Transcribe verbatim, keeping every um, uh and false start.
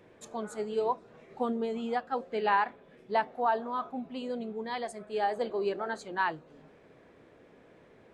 concedió con medida cautelar, la cual no ha cumplido ninguna de las entidades del Gobierno Nacional.